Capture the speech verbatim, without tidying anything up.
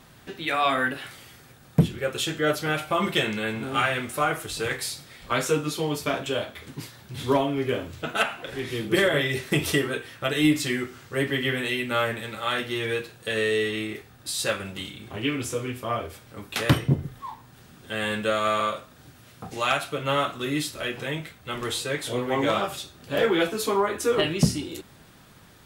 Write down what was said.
Shipyard. We got the Shipyard Smash Pumpkin, and mm. I am five for six. I said this one was Fat Jack. Wrong again. Barry gave it an eighty-two, Rapier gave it an eighty-nine, and I gave it a seventy. I gave it a seventy-five. Okay. And uh, last but not least, I think, number six, what do we got? Left. Hey, we got this one right too. Have you seen...